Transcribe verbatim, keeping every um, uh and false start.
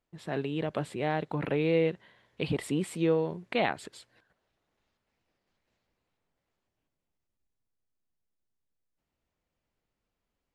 Salir a pasear, correr, ejercicio, ¿qué haces?